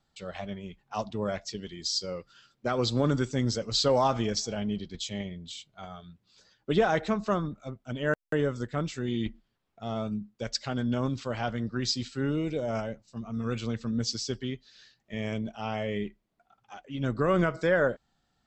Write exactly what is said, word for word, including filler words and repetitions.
or had any outdoor activities. So that was one of the things that was so obvious that I needed to change. Um, but yeah, I come from a, an area of the country um, that's kind of known for having greasy food. Uh, from, I'm originally from Mississippi, and I, I, you know, growing up there,